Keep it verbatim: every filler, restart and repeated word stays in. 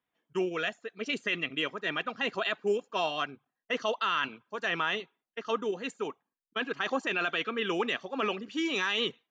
ดูและไม่ใช่เซ็นอย่างเดียวเข้าใจไหมต้องให้เขา approve ก่อนให้เขาอ่านเข้าใจไหมให้เขาดูให้สุดงั้นสุดท้ายเขาเซ็นอะไรไปก็ไม่รู้เนี่ยเขาก็มาลงที่พี่ไง